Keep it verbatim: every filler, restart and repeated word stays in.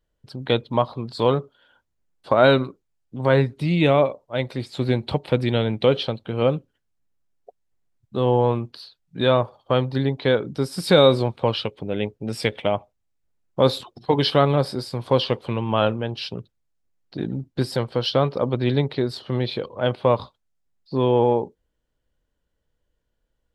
zum Geld machen soll. Vor allem, weil die ja eigentlich zu den Topverdienern in Deutschland gehören. Und ja, vor allem die Linke, das ist ja so ein Vorschlag von der Linken, das ist ja klar. Was du vorgeschlagen hast, ist ein Vorschlag von normalen Menschen. Die- Ein bisschen Verstand, aber die Linke ist für mich einfach so